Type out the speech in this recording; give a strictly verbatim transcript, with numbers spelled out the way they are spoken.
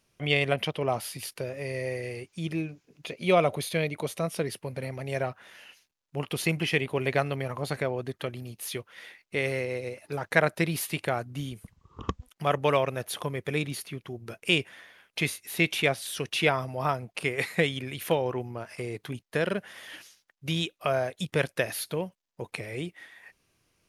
Mi hai lanciato l'assist, ehm, il cioè io alla questione di costanza risponderei in maniera molto semplice ricollegandomi a una cosa che avevo detto all'inizio. Ehm, la caratteristica di Marble Hornets come playlist YouTube e ce s se ci associamo anche il i forum e Twitter di, uhm, ipertesto, okay?